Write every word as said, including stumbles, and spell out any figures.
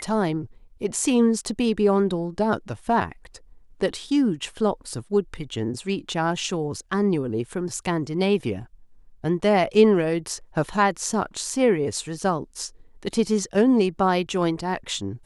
time, it seems to be beyond all doubt the fact that huge flocks of wood pigeons reach our shores annually from Scandinavia, and their inroads have had such serious results that it is only by joint action